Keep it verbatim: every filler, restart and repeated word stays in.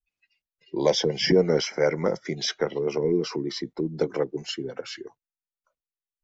La sanció no és ferma fins que es resol la sol·licitud de reconsideració.